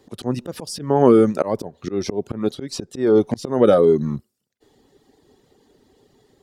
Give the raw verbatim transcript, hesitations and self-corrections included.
Autrement dit, pas forcément... Euh, alors attends, je, je reprends le truc. C'était euh, concernant, voilà... Euh,